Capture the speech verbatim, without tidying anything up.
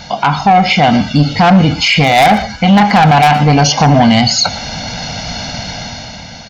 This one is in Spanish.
a Horsham y Cambridgeshire en la Cámara de los Comunes.